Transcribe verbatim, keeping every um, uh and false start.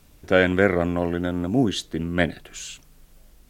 tai verrannollinen muistin menetys.